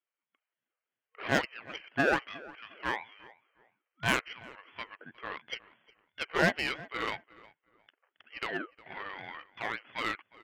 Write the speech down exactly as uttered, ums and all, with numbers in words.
It's obvious though, you know, uh, sorry, food,